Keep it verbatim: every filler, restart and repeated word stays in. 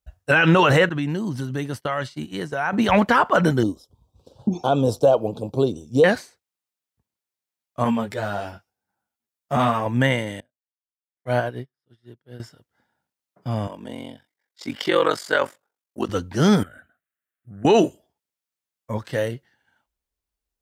And I know it had to be news, as big a star as she is. I'd be on top of the news. I missed that one completely. Yes? Oh, my God. Oh, man. Friday. Oh, man. She killed herself with a gun. Whoa. Okay.